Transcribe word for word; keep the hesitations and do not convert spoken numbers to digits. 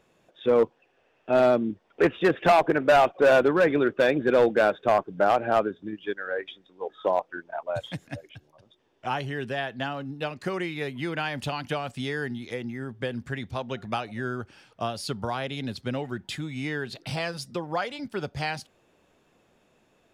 So um, it's just talking about uh, the regular things that old guys talk about, how this new generation's a little softer than that last generation was. I hear that. Now, now Cody, uh, you and I have talked off the air, and, you, and you've been pretty public about your uh, sobriety, and it's been over two years. Has the writing for the past